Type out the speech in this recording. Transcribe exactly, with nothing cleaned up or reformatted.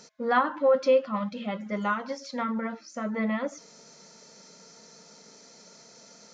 La Porte County had the largest number of Southerners